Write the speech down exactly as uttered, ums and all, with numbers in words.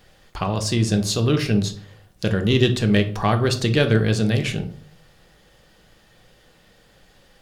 policies and solutions that are needed to make progress together as a nation.